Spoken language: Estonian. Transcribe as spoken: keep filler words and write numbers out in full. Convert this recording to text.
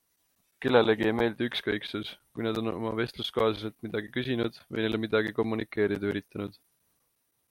Kellelegi ei meeldi ükskõiksus, kui nad on oma vestluskaaslaselt midagi küsinud või neile midagi kommunikeerida üritanud.